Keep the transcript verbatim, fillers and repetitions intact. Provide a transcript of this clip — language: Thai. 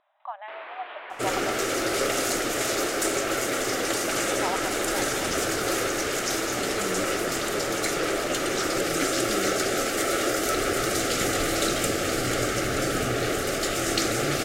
ก่อนหน้านี้ที่เราเห็นทำตัวปกติเราทำแบบ